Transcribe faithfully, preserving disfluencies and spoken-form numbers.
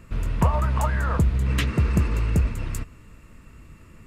Loud and clear.